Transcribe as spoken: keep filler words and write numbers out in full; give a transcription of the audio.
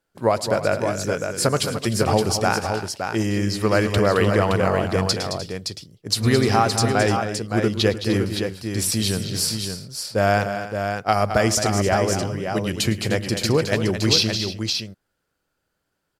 writes about that is that, that so much of the things that hold us back is related to our ego and our identity. It's really hard to make good objective decisions that are based in reality when you're too connected to it and you're wishing